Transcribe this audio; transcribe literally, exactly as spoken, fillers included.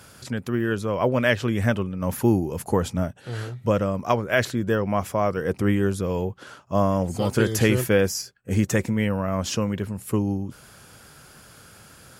At three years old, I wasn't actually handling no food, of course not. Mm-hmm. But um, I was actually there with my father at three years old, um, going to the Tay Fest, and he taking me around, showing me different food.